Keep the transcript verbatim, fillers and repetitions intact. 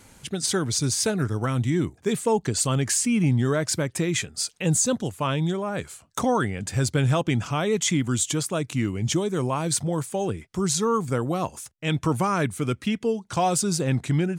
Management services centered around you. They focus on exceeding your expectations and simplifying your life. Corient has been helping high achievers just like you enjoy their lives more fully, preserve their wealth, and provide for the people, causes, and communities